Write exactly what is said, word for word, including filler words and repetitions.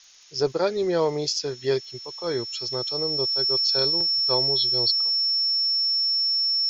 "Zebranie miało miejsce w wielkim pokoju, przeznaczonym do tego celu w domu związkowym."